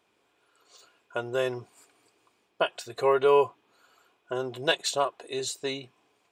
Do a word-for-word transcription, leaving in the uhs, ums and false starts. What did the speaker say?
and then back to the corridor, and next up is the